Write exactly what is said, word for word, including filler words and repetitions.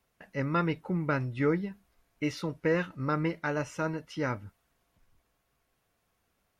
Sa mère est Mamé Coumban Dioye et son père Mamé Alassane Thiaw.